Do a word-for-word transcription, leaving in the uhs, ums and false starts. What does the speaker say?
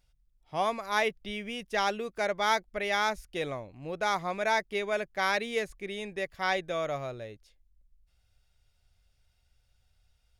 हम आइ टीवी चालू करबाक प्रयास केलहुँ मुदा हमरा केवल कारी स्क्रीन देखाइ दऽ रहल अछि।